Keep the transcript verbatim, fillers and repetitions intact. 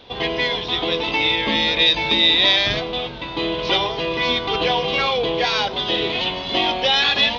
Music when they hear it in the air. Some people don't know God when they feel down in